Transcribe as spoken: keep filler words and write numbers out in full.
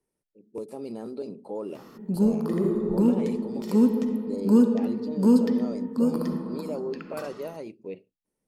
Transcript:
Fue caminando en cola. O sea, Good, cola good, es como que good, de good, alguien echó good, una good. aventura. Mira, voy para allá y pues